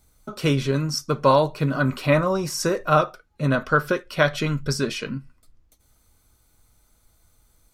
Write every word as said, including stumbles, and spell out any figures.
On occasions, the ball can uncannily sit up in a perfect catching position.